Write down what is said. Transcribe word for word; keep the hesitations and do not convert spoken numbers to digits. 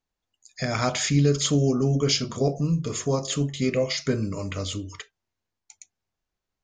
Er hat viele zoologische Gruppen, bevorzugt jedoch Spinnen untersucht.